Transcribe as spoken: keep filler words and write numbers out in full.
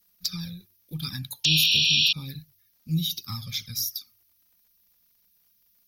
Teil oder ein Großelternteil nicht arisch ist.